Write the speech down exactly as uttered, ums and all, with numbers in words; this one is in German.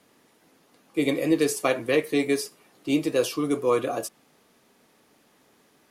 Gegen Ende des Zweiten Weltkrieges diente das Schulgebäude als